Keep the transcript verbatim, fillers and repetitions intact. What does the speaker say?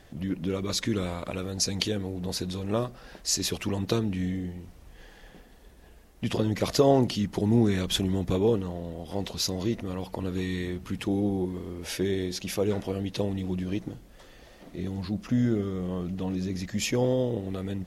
Du, de la bascule à, à la vingt-cinquième ou dans cette zone-là, c'est surtout l'entame du, du troisième quart-temps qui pour nous est absolument pas bonne. On rentre sans rythme alors qu'on avait plutôt fait ce qu'il fallait en première mi-temps au niveau du rythme. Et on joue plus euh, dans les exécutions, on n'amène